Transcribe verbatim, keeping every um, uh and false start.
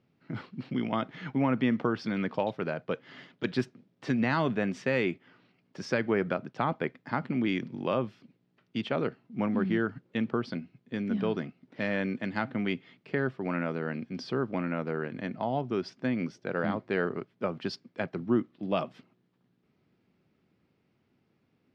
we want we want to be in person in the call for that. But but just to now then say, to segue about the topic, how can we love each other when we're mm-hmm. here in person in the yeah. building? And and how can we care for one another and, and serve one another and, and all of those things that are mm-hmm. out there of just at the root, love.